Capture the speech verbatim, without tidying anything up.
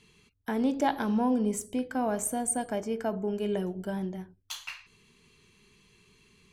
Anita Among ni spika wa sasa katika bunge la Uganda.